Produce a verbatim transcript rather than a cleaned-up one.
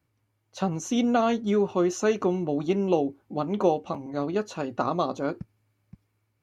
陳師奶要去西貢母嬰路搵個朋友一齊打麻雀